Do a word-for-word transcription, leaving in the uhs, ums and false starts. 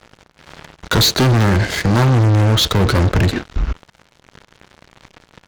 Костыльная финал юниорского гран-при.